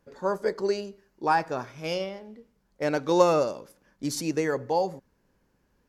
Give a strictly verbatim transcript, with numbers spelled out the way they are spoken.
perfectly like a hand and a glove. You see, they are both